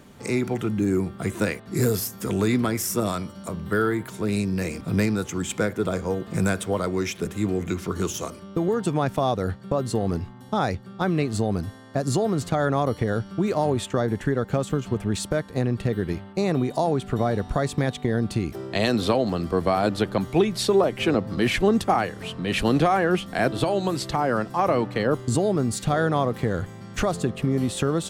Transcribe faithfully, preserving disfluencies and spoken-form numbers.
able to do, I think, is to leave my son a very clean name, a name that's respected, I hope, and that's what I wish that he will do for his son. The words of my father, Bud Zolman. Hi, I'm Nate Zolman. At Zolman's Tire and Auto Care, we always strive to treat our customers with respect and integrity, and we always provide a price match guarantee. And Zolman provides a complete selection of Michelin tires. Michelin tires at Zolman's Tire and Auto Care. Zolman's Tire and Auto Care. Trusted community service